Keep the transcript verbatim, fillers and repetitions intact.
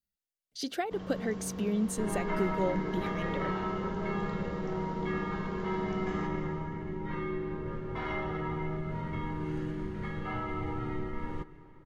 She tried to put her experiences at Google behind her.